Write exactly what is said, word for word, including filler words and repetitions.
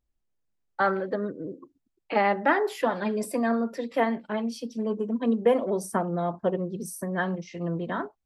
Anladım. Ee, ben şu an hani seni anlatırken aynı şekilde dedim hani ben olsam ne yaparım gibisinden düşündüm bir an.